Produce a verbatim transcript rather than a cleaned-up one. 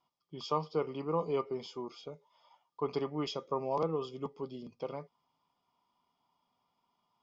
Il software libero e open source contribuisce a promuovere lo sviluppo di Internet